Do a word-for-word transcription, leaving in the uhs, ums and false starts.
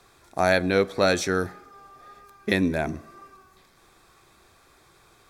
I have no pleasure in them.